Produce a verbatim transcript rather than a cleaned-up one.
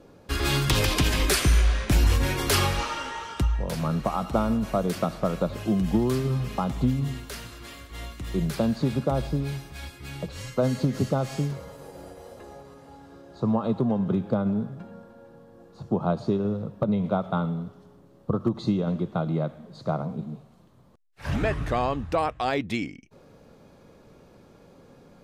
Pemanfaatan varietas-varietas unggul padi, intensifikasi, ekstensifikasi, semua itu memberikan sebuah hasil peningkatan produksi yang kita lihat sekarang ini. Medcom dot I D